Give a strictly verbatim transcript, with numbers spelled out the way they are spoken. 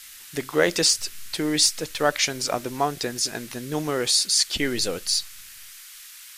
The greatest tourist attractions are the mountains and the numerous ski resorts.